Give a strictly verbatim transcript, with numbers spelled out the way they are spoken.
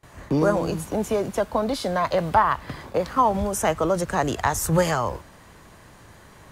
Mm. Well, it's, it's, a, it's a condition, a bar, a how more psychologically as well.